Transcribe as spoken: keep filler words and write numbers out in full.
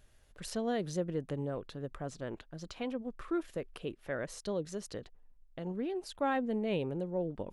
Priscilla exhibited the note to the president as a tangible proof that Kate Ferris still existed, and reinscribed the name in the roll book.